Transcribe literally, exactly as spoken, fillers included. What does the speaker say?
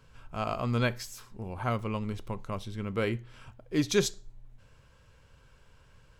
uh, on the next, or however long this podcast is going to be, is just